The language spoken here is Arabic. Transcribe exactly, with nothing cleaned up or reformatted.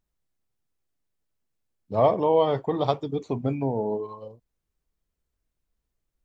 لا اللي هو كل حد بيطلب منه